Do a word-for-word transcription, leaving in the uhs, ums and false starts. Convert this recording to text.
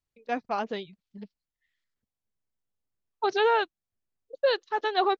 应该发生一次。我觉得就是他真的会